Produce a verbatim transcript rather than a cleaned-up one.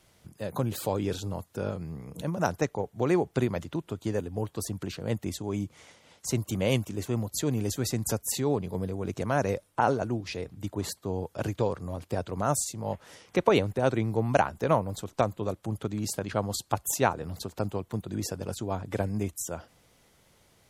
eh, con il Feuersnot. Eh, Madante, ecco, volevo prima di tutto chiederle molto semplicemente i suoi sentimenti, le sue emozioni, le sue sensazioni, come le vuole chiamare, alla luce di questo ritorno al Teatro Massimo, che poi è un teatro ingombrante, no? Non soltanto dal punto di vista, diciamo, spaziale, non soltanto dal punto di vista della sua grandezza.